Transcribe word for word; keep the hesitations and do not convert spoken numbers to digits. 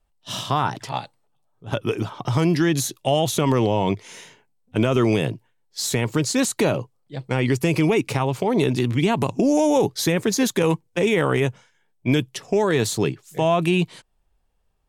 hot. Hot. Hundreds all summer long. Another win. San Francisco. Yeah. Now you're thinking, wait, California? Yeah, but whoa, whoa, whoa. San Francisco, Bay Area, notoriously foggy.